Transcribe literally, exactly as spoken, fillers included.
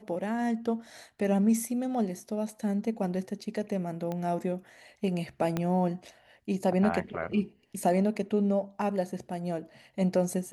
por alto, pero a mí sí me molestó bastante cuando esta chica te mandó un audio en español y sabiendo que Ah, tú, claro. y sabiendo que tú no hablas español. Entonces,